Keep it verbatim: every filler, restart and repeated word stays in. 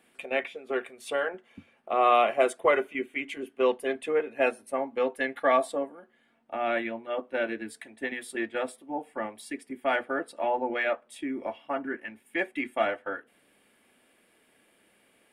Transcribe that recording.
connections are concerned. Uh, it has quite a few features built into it. It has its own built-in crossover. Uh, you'll note that it is continuously adjustable from sixty-five hertz all the way up to one hundred fifty-five hertz.